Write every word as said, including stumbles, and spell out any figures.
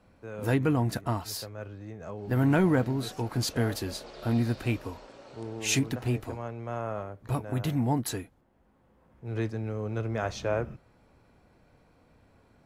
They belong to us. There are no rebels or conspirators, only the people. Shoot the people. But we didn't want to.